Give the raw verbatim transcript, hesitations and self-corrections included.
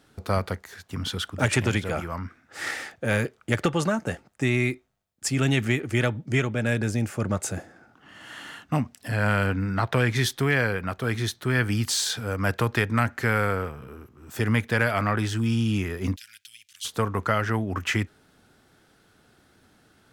tak tím se skutečně to říká. zabývám. Jak to poznáte, ty cíleně vyrobené dezinformace? No, na to existuje, na to existuje víc metod. Jednak firmy, které analyzují internetový prostor, dokážou určit